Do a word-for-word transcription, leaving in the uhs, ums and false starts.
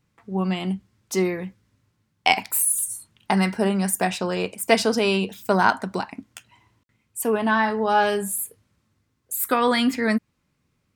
woman, do X. And then put in your specialty, specialty, fill out the blank. So when I was scrolling through and